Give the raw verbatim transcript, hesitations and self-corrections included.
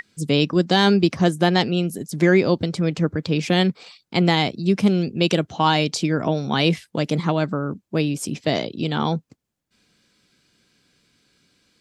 vague with them, because then that means it's very open to interpretation and that you can make it apply to your own life, like in however way you see fit, you know?